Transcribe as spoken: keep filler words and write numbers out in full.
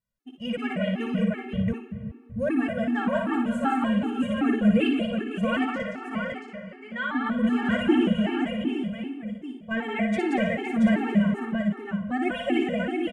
ஈடுபட வேண்டும் ஈடுபட வேண்டும் ஒருவர் வந்து ஆத்ம விசுவாசத்தில் ஈடுபடுவதை நாம் நம்முடைய அறிவை அறிவை பயன்படுத்தி பல லட்சங்களை சம்பாதிக்கலாம் பதவிகளை